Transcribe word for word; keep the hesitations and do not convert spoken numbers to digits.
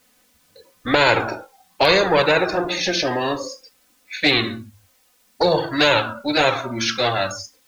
مرد: آیا مادرتان پیش شماست؟ فین: اوه نه، او در فروشگاه است.